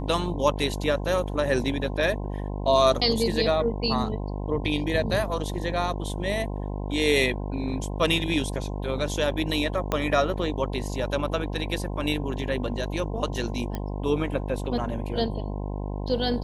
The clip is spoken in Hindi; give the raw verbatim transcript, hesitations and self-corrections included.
एकदम बहुत टेस्टी आता है और थोड़ा हेल्दी भी रहता है, और उसकी जगह हाँ प्रोटीन भी रहता है, और उसकी जगह आप उसमें ये पनीर भी यूज कर सकते हो। अगर सोयाबीन नहीं है तो आप पनीर डाल दो तो ये बहुत टेस्टी आता है। मतलब एक तरीके से पनीर भुर्जी टाइप बन जाती है और बहुत जल्दी, दो मिनट लगता है इसको बनाने में केवल। तुरंत